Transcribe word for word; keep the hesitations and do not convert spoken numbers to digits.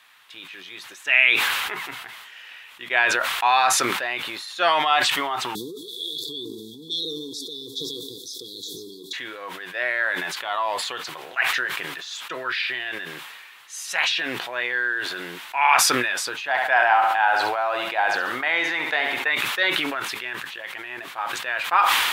teachers used to say. You guys are awesome. Thank you so much. If you want some two over there, and it's got all sorts of electric and distortion and session players and awesomeness. So check that out as well. You guys are amazing. Thank you, thank you, thank you once again for checking in at Papa's Dash Pop.